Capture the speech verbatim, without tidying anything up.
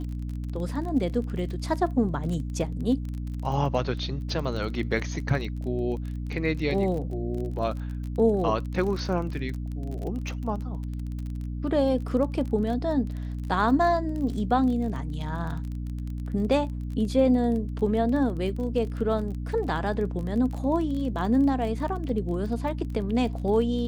너 사는데도 그래도 찾아보면 많이 있지 않니? 아, 맞아. 진짜 많아. 여기 멕시칸 있고, 캐네디안 어, 있고, 막, 어. 아, 태국 사람들이 있고, 엄청 많아. 그래, 그렇게 보면은 나만 이방인은 아니야. 근데 이제는 보면은 외국의 그런 큰 나라들 보면은 거의 많은 나라의 사람들이 모여서 살기 때문에 거의